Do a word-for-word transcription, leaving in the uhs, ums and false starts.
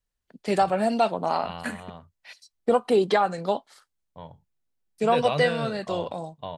대답을 한다거나 아. 그렇게 얘기하는 거? 어. 근데 그런 것 나는 때문에도 어 어 어